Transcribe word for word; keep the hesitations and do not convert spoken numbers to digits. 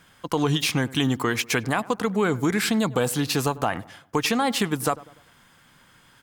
Стоматологічною клінікою щодня потребує вирішення безлічі завдань, починаючи від зап...